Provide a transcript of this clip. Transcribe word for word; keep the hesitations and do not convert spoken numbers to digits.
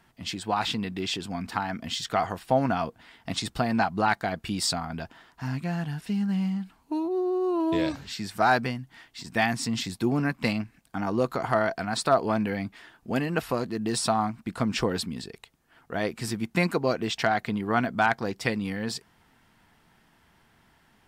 and she's washing the dishes one time, and she's got her phone out, and she's playing that Black Eyed Peas song, the, I got a feeling, ooh. Yeah. She's vibing, she's dancing, she's doing her thing, and I look at her, and I start wondering, when in the fuck did this song become chores music, right? Because if you think about this track, and you run it back like ten years,